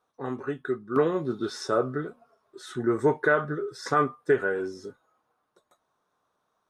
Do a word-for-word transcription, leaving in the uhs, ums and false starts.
En brique blonde de sable, sous le vocable Sainte Thérèse.